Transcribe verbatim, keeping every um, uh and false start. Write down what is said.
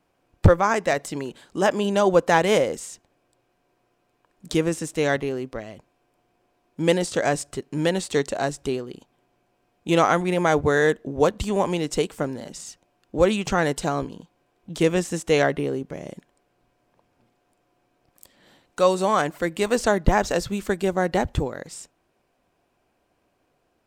Provide that to me. Let me know what that is. Give us this day our daily bread. Minister us to minister to us daily. You know, I'm reading my word. What do you want me to take from this? What are you trying to tell me? Give us this day our daily bread. Goes on, forgive us our debts as we forgive our debtors.